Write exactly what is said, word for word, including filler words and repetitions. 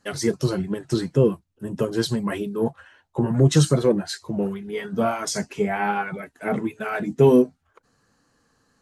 ciertos alimentos y todo. Entonces me imagino como muchas personas, como viniendo a saquear, a, a arruinar y todo.